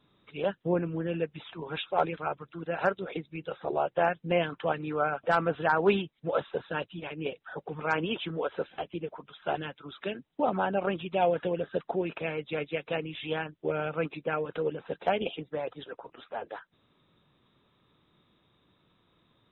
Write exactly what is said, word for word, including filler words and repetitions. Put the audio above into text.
بۆ نمونە لە بیست و هەشت ساڵی ڕابردوودا هەردوو حیزبی دەسەڵاتدار نەیانتوانیوە دامەزراوەی موسساتی یعنی حکومڕانیەکی موسساتی لە کوردستانە دروستکەن و ئەمانە ڕەنگی داوەتەوە لەسەر کۆی کایە جیاجیەکانی ژیان و ڕەنگی داوەتەوە لەسەر کاری حیزبایەتیش لە کوردستاندا.